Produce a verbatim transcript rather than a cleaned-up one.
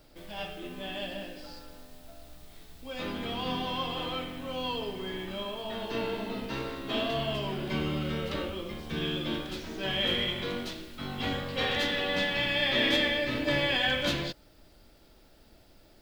Happiness when you're growing old, the world still is the same. You can never